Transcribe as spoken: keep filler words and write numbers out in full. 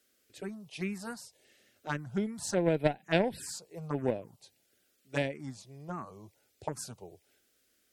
Between Jesus and whomsoever else in the world, there is no possible